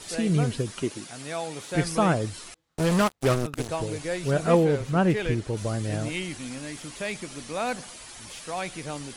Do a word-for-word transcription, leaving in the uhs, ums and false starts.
senior said Kitty. Besides, we're not young people, we're old married people by now. In the evening, and they shall take of the blood and strike it on the